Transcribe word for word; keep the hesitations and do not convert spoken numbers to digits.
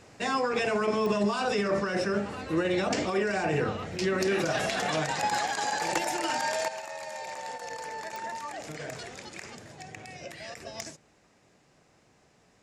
Now we're going to remove a lot of the air pressure. You ready to go? Oh, you're out of here. You're, you're the best. All right. Okay.